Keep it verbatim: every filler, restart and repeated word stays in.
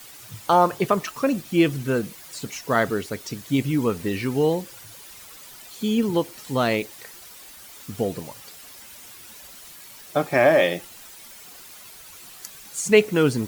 Um, if I'm trying to give the subscribers, like, to give you a visual, he looked like Voldemort. Okay. Snake nose and